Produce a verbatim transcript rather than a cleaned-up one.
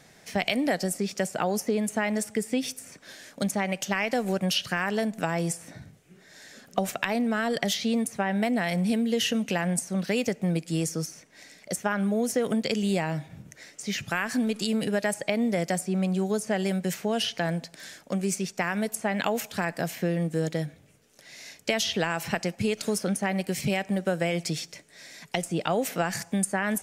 veränderte sich das Aussehen seines Gesichts und seine Kleider wurden strahlend weiß. Auf einmal erschienen zwei Männer in himmlischem Glanz und redeten mit Jesus. Es waren Mose und Elia. Sie sprachen mit ihm über das Ende, das ihm in Jerusalem bevorstand und wie sich damit sein Auftrag erfüllen würde. Der Schlaf hatte Petrus und seine Gefährten überwältigt. Als sie aufwachten, sahen